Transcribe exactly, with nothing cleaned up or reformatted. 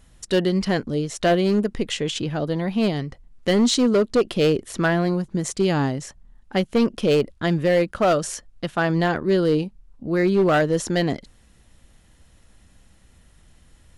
stood intently, studying the picture she held in her hand. Then she looked at Kate, smiling with misty eyes. "I think, Kate, I'm very close, if I'm not really where you are this minute."